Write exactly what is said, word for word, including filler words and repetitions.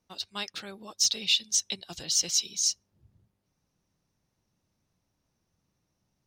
Not microwatt stations in other cities.